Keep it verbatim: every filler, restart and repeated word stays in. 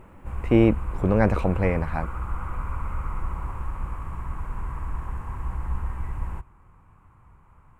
ที่คุณต้องการจะคอมเพลนนะครับ